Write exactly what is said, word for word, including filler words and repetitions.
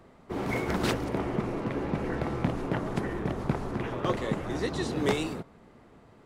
Okay, is it just me?